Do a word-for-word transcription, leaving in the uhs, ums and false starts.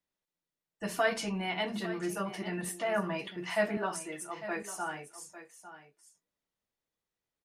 The fighting near Engen resulted in a stalemate with heavy losses on both sides.